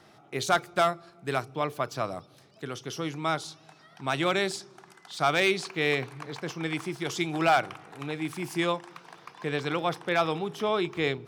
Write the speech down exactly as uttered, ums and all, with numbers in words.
exacta de la actual fachada, que los que sois más mayores sabéis que este es un edificio singular, un edificio que desde luego ha esperado mucho y que